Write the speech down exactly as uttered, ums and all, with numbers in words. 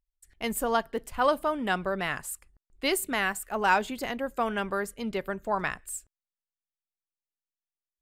and select the telephone number mask. This mask allows you to enter phone numbers in different formats.